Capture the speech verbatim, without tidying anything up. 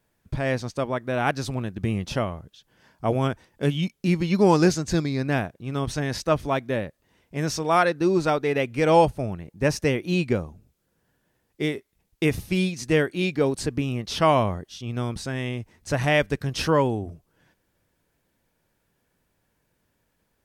past and stuff like that. I just wanted to be in charge. I want uh, you either you gonna listen to me or not. You know what I'm saying? Stuff like that. And there's a lot of dudes out there that get off on it. That's their ego. It it feeds their ego to be in charge. You know what I'm saying? To have the control.